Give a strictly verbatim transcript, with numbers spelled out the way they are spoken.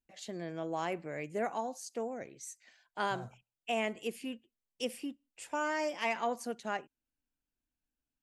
section in a library, they're all stories. Um, oh. And if you if you try, I also taught